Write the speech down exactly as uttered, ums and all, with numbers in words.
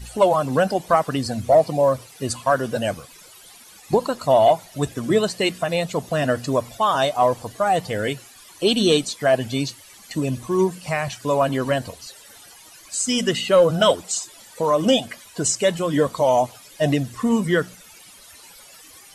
flow on rental properties in Baltimore is harder than ever. Book a call with the Real Estate Financial Planner to apply our proprietary eighty-eight strategies to improve cash flow on your rentals. See the show notes for a link to schedule your call and improve your